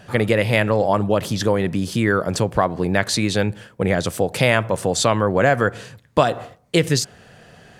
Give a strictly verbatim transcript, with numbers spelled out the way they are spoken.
going to get a handle on what he's going to be here until probably next season when he has a full camp, a full summer, whatever. But if this